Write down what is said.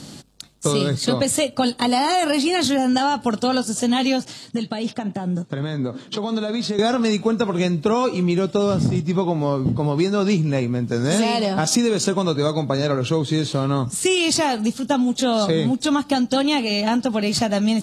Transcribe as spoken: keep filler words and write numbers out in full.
Todo sí, esto. Yo empecé, con, a la edad de Regina yo ya andaba por todos los escenarios del país cantando. Tremendo. Yo cuando la vi llegar me di cuenta porque entró y miró todo así, tipo como, como viendo Disney, ¿me entendés? Claro. Así debe ser cuando te va a acompañar a los shows y eso, ¿no? Sí, ella disfruta mucho, sí. mucho más que Antonia, que Anto por ella también